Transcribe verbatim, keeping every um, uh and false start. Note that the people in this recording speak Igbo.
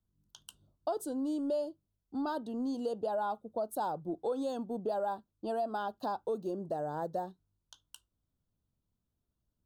Otu n'ime mmadụ niile bịara akwụkwọ taa bụ onye mbụ bịara nyere m aka oge m dara ada.